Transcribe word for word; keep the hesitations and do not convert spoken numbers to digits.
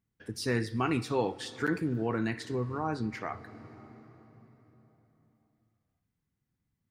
that says Money Talks, drinking water next to a Verizon truck.